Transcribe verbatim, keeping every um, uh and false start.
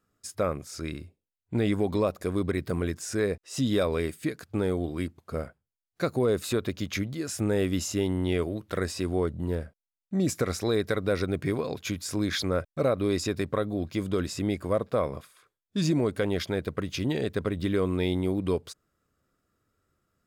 станции. На его гладко выбритом лице сияла эффектная улыбка. Какое все-таки чудесное весеннее утро сегодня. Мистер Слейтер даже напевал чуть слышно, радуясь этой прогулке вдоль семи кварталов. Зимой, конечно, это причиняет определенные неудобства.